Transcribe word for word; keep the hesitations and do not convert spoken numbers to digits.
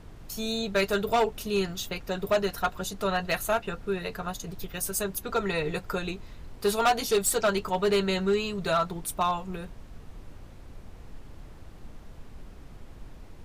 Puis, ben, t'as le droit au clinch. Fait que t'as le droit de te rapprocher de ton adversaire. Puis un peu, euh, comment je te décrirais ça? C'est un petit peu comme le, le collet. T'as sûrement déjà vu ça dans des combats d'M M A ou dans d'autres sports, là.